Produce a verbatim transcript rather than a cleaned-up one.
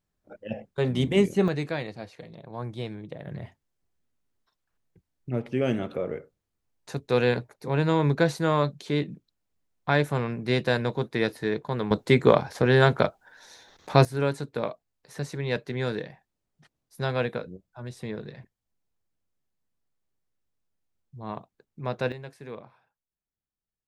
ね。利便性もでかいね、確かにね。ワンゲームみたいなね。間違いなくある。ちょっと俺、俺の昔のき iPhone のデータに残ってるやつ、今度持っていくわ。それでなんか、パズルはちょっと久しぶりにやってみようぜ。つながるか試してみようぜ。まあ、また連絡するわ。